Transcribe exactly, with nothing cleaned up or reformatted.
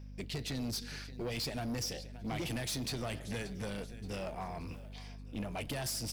the kitchens, the way you say, and I miss it. My yeah. connection to like the the the um, you know, my guests and